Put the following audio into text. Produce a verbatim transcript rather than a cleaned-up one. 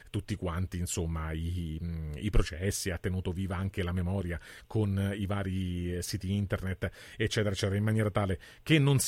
tutti quanti, insomma, i, i processi, ha tenuto viva anche la memoria con i vari siti internet, eccetera, eccetera, in maniera tale che non